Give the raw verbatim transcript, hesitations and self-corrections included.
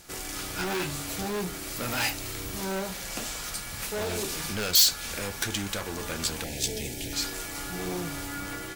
Bye-bye. Uh, uh, nurse, uh, could you double the benzodiazepine, please? Uh.